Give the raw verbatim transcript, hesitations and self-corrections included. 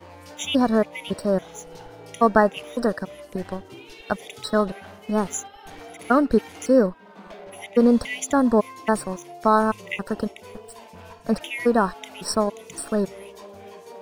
She had heard the tales told by the older people of children, yes, grown people too, been enticed on board vessels far off African shores and carried off to be sold as slaves.